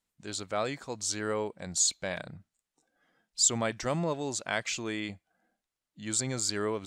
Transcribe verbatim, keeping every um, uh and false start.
there's a value called zero and span. So my drum level is actually using a zero of